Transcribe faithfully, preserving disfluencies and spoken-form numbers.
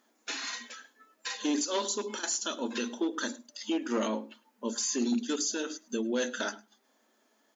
He is also pastor of the co-cathedral of Saint Joseph the Worker.